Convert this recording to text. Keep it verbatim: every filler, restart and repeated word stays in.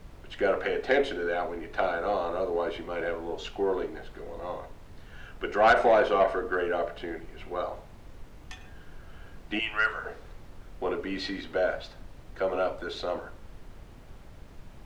But you got to pay attention to that when you tie it on, otherwise you might have a little squirreliness going on. But dry flies offer a great opportunity as well. Dean River, one of B C's best, coming up this summer.